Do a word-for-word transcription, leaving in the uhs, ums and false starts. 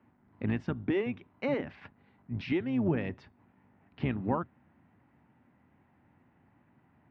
And it's a big if Jimmy Witt can work